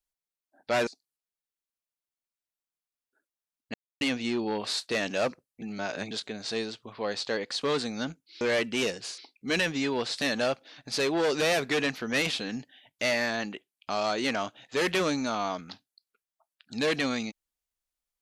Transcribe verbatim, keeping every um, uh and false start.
By the now, many of you will stand up. I'm just going to say this before I start exposing them. Their ideas. Many of you will stand up and say, well, they have good information, and uh, you know, they're doing um, they're doing